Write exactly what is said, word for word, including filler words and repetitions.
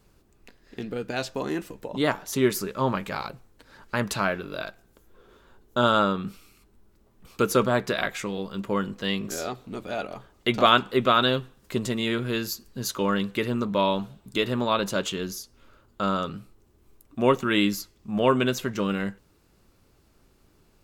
In both basketball and football. Yeah, seriously. Oh, my God. I'm tired of that. Um, But so back to actual important things. Yeah, Nevada. Igban- Igbanu, continue his, his scoring. Get him the ball. Get him a lot of touches. Um, more threes. More minutes for Joyner.